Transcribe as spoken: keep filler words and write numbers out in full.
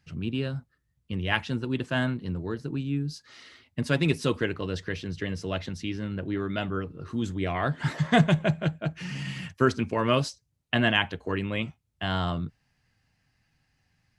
social media, in the actions that we defend, in the words that we use. And so I think it's so critical as Christians during this election season that we remember whose we are, first and foremost, and then act accordingly. Um,